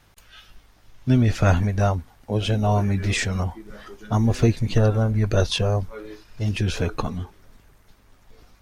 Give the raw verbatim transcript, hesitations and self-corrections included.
نمی فهمیدم اوج ناامیدیشونو، اما فکر می کردم یه بچه هم این جور فکر کنه.